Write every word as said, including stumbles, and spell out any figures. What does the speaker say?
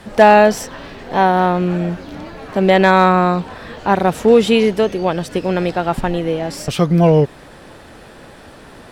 Um, també anar a refugis i tot, i bueno, estic una mica agafant idees. Soc molt